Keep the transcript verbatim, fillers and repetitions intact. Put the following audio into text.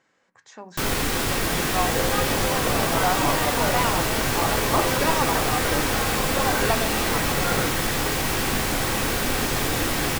çalışıyor.